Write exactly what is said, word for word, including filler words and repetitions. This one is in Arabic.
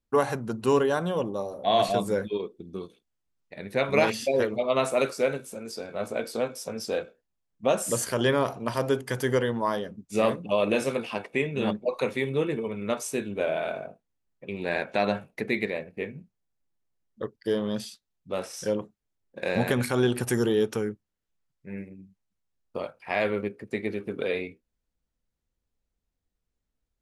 الواحد بالدور يعني ولا اه ماشية اه ازاي؟ بالدور بالدور. يعني فاهم، رايح ماشي جاي، حلو. فاهم؟ انا اسالك سؤال انت تسالني سؤال، انا اسالك سؤال انت تسالني سؤال. بس بس خلينا نحدد كاتيجوري معين، بالظبط، فاهم؟ اه لازم الحاجتين اللي امم هنفكر فيهم دول يبقوا من نفس ال ال- بتاع ده الكاتيجوري، يعني فاهمني. اوكي ماشي. بس يلا. ممكن آه نخلي الكاتيجوري ايه طيب؟ مم. طيب حابب الكاتيجوري تبقى ايه؟